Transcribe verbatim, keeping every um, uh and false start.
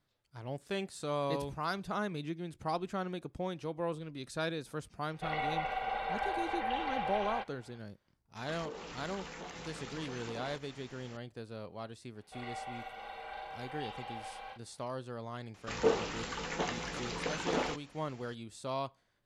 I don't think so. It's prime time. A J Green's probably trying to make a point. Joe Burrow's going to be excited. His first prime time game. I think A J Green might ball out Thursday night. I don't I don't disagree, really. I have A J Green ranked as a wide receiver two this week. I agree. I think he's, the stars are aligning for him, especially after week one, where you saw